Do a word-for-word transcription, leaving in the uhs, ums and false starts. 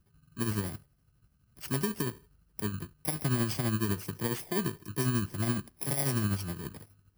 بالذات. Смотрите, как бы, как она на самом деле все происходит, и поймите, нам реально нужно выбрать.